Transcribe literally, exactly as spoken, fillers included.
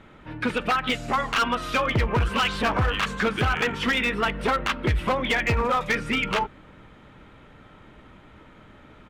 Cause if I get burnt, I'ma show you what it's like to hurt. Cause I've been treated like dirt before you, and love is evil.